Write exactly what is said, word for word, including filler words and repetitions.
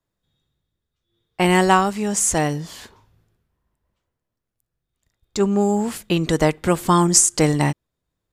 and allow yourself to move into that profound stillness.